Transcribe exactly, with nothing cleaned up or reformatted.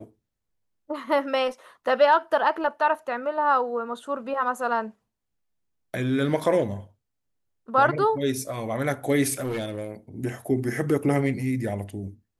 ماشي. طب ايه اكتر اكلة بتعرف تعملها ومشهور بيها مثلا؟ المكرونه بعملها برضو. كويس، اه بعملها كويس قوي يعني، بيحكوا بيحبوا ياكلوها من ايدي على طول.